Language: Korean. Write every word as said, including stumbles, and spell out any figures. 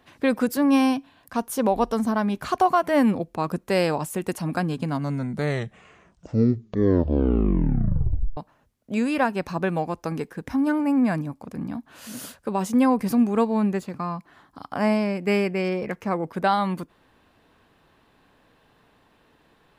그리고 그중에 같이 먹었던 사람이 카더가든 오빠, 그때 왔을 때 잠깐 얘기 나눴는데 유일하게 밥을 먹었던 게 그 평양냉면이었거든요. 그 맛있냐고 계속 물어보는데 제가 아, 네, 네, 네 이렇게 하고 그 다음부터